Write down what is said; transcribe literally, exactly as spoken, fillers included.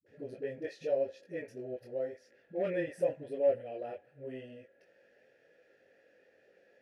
because they're being discharged into the waterways. But when these samples arrive in our lab, we